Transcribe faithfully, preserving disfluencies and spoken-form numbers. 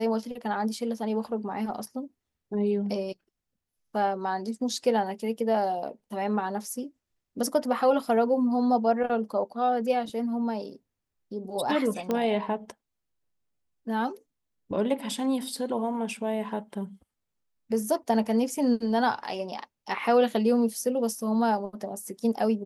زي ما قلت لك انا عندي شله تانية بخرج معاها اصلا. ايوه. إيه، فما عنديش مشكله، انا كده كده تمام مع نفسي. بس كنت بحاول اخرجهم هم بره القوقعه دي عشان هم ي- يبقوا يفصلوا احسن يعني. شوية حتى. نعم. بقولك عشان يفصلوا هما شوية حتى. بالظبط، انا كان نفسي ان انا يعني احاول اخليهم يفصلوا، بس هما متمسكين قوي